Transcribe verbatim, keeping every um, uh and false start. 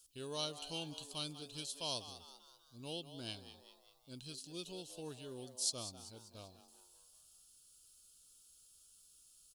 He arrived home to find that his father, an old man, and his little four-year-old son had died.